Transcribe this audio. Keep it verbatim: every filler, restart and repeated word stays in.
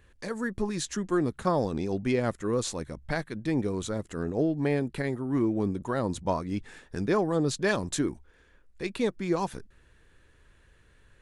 Every police trooper in the colony will be after us like a pack of dingoes after an old man kangaroo when the ground's boggy, and they'll run us down, too. They can't be off it.